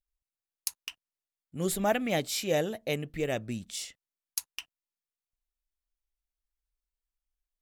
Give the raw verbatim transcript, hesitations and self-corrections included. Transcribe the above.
Nus mar mia achiel en piero abich.